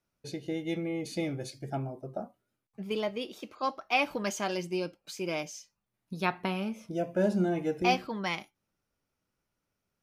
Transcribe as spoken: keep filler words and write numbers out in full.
είχε γίνει σύνδεση πιθανότατα. Δηλαδή, hip-hop έχουμε σε άλλες δύο σειρές. Για πες. Για πες, ναι, γιατί... Έχουμε